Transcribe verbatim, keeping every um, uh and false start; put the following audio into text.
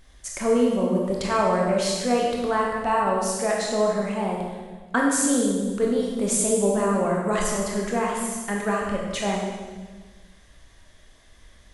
coeval with the tower, their straight black boughs stretched o'er her head. Unseen, beneath this sable bower, rustled her dress and rapid tread.